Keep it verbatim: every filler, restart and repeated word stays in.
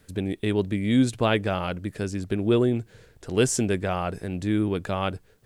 He's been able to be used by God because he's been willing to listen to God and do what God